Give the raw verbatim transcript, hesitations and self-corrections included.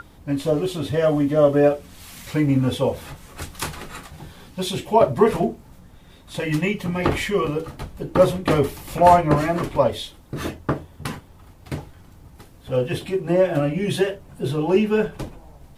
And so this is how we go about cleaning this off. This is quite brittle, so you need to make sure that it doesn't go flying around the place. So I just get in there and I use that as a lever